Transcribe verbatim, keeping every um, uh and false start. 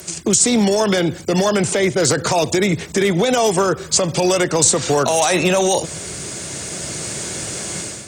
who see Mormon, the Mormon faith as a cult? Did he did he win over some political support? Oh, I you know well.